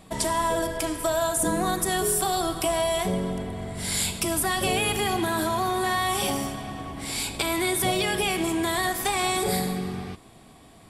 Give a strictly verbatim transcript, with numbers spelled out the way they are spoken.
Try looking for someone to forget, 'cause I gave you my whole life, and they say you gave me nothing.